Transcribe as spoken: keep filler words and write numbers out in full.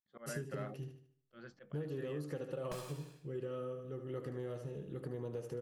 sobra Sí, del trabajo. tranqui. Entonces, ¿te No, yo iré a parece? buscar trabajo. Voy a ir a lo, lo que me vas a- lo que me mandaste